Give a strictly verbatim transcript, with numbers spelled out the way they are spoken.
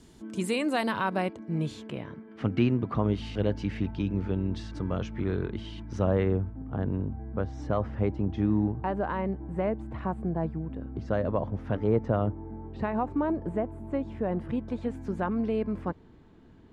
Die sehen seine Arbeit nicht gern. Von denen bekomme ich relativ viel Gegenwind. Zum Beispiel, ich sei ein self-hating Jew. Also ein selbsthassender Jude. Ich sei aber auch ein Verräter. Shai Hoffmann setzt sich für ein friedliches Zusammenleben von